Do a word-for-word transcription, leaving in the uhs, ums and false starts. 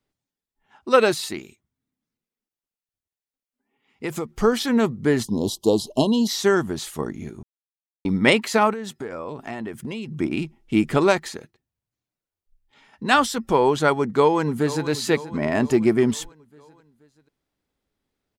Let us see. If a person of business does any service for you, he makes out his bill, and if need be, he collects it. Now suppose I would go and visit a sick man to give him